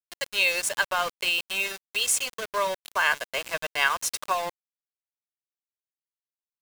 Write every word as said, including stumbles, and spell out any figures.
the news about the new B C Liberal plan that they have announced called